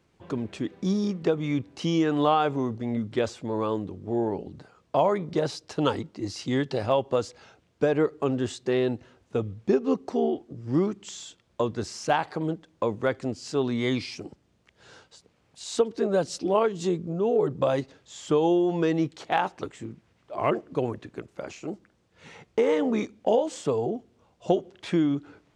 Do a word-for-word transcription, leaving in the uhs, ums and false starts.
Welcome to E W T N Live, where we bring you guests from around the world. Our guest tonight is here to help us better understand the biblical roots of the sacrament of reconciliation, something that's largely ignored by so many Catholics who aren't going to confession. And we also hope to